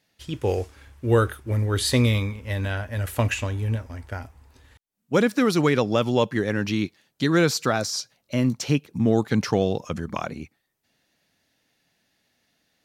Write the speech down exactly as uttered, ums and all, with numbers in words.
people work when we're singing in a, in a functional unit like that. What if there was a way to level up your energy, get rid of stress, and take more control of your body?